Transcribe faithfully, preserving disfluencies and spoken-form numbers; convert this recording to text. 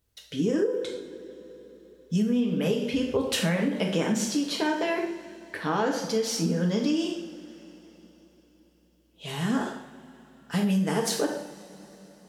Dispute? You mean make people turn against each other? Cause disunity? Yeah? I mean, that's what